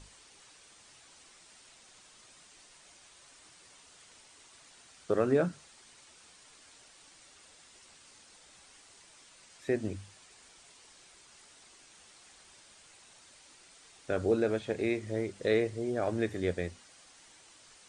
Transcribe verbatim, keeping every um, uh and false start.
استراليا. سيدني. طب قول لي يا باشا، ايه هي ايه هي عملة اليابان؟